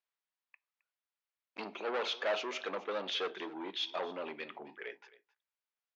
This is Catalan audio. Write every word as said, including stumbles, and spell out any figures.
Inclou els casos que no poden ser atribuïts a un aliment concret.